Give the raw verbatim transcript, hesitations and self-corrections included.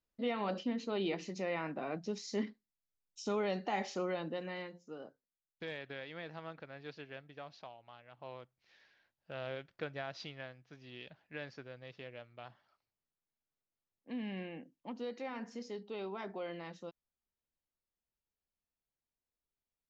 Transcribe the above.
这边我听说也是这样的，就是熟人带熟人的那样子。对对，因为他们可能就是人比较少嘛，然后呃更加信任自己认识的那些人吧。嗯，我觉得这样其实对外国人来说。